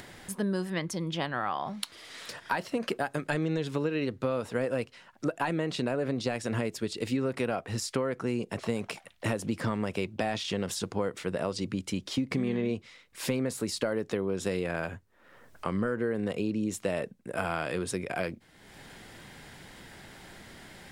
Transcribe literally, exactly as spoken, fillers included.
the movement in general? I think, I mean, there's validity to both, right? Like I mentioned, I live in Jackson Heights, which if you look it up, historically, I think has become like a bastion of support for the L G B T Q community. Mm-hmm. Famously started, there was a uh, a murder in the eighties that uh, it was a, a